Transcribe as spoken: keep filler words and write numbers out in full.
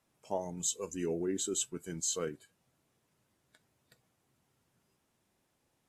palms of the oasis within sight.